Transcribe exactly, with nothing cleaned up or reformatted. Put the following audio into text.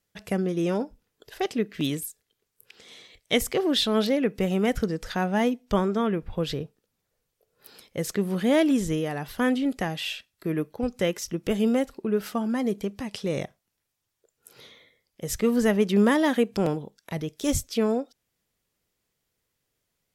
Caméléon, faites le quiz. Est-ce que vous changez le périmètre de travail pendant le projet? Est-ce que vous réalisez à la fin d'une tâche que le contexte, le périmètre ou le format n'était pas clair? Est-ce que vous avez du mal à répondre à des questions